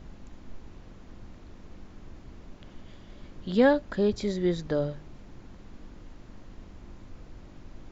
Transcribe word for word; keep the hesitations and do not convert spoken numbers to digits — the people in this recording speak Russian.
я кэти звезда